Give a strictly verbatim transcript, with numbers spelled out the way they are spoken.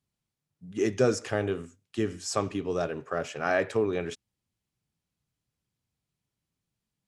It does kind of give some people that impression. I I totally understand.